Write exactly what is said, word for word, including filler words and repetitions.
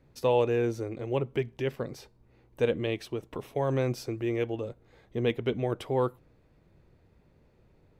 install it is, and, and what a big difference that it makes with performance and being able to you know, make a bit more torque.